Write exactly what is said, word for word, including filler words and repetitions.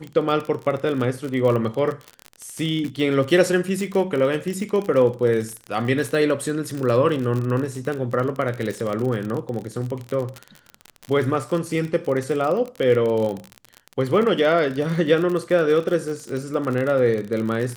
poquito mal por parte del maestro. Digo, a lo mejor sí, quien lo quiera hacer en físico, que lo haga en físico, pero pues también está ahí la opción del simulador y no, no necesitan comprarlo para que les evalúen, ¿no? Como que sea un poquito, pues, más consciente por ese lado, pero pues bueno, ya, ya, ya no nos queda de otra. Esa es, esa es la manera de, del maestro